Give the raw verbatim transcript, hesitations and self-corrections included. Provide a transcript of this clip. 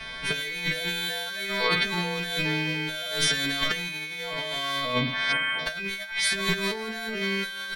بين الله ودون الناس نظيرا أم يحسدون الناس